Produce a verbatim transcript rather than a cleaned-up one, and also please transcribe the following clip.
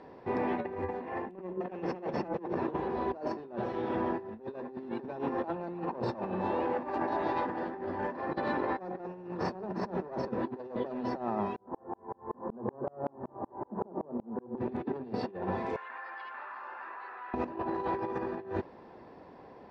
menurunkan salah satu kualifikasi lagi, bela diri dengan tangan kosong. Merupakan salah satu aset budaya bangsa negara Kesatuan Republik Indonesia.